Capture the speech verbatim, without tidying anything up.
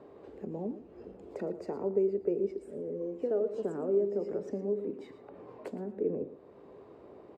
tá bom? Tchau, tchau, beijo, beijos. É, tchau, tchau e até o próximo vídeo. Ah, Pimei.